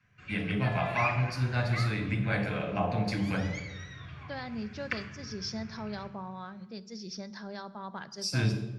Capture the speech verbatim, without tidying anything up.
也没办法发工资，那就是另外一个劳动纠纷。对啊，你就得自己先掏腰包啊，你得自己先掏腰包把这个。是